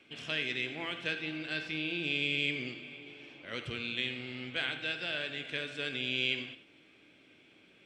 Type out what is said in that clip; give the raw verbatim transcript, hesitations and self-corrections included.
خير معتد أثيم عتل بعد ذلك زنيم.